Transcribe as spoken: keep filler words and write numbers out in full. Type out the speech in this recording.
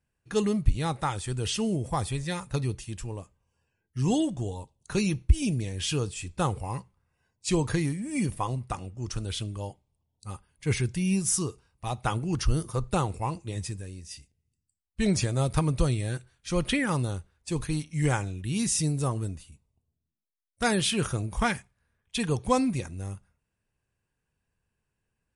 哥伦比亚大学的生物化学家他就提出了，如果可以避免摄取蛋黄，就可以预防胆固醇的升高啊，这是第一次把胆固醇和蛋黄联系在一起，并且呢，他们断言说这样呢就可以远离心脏问题。但是很快这个观点呢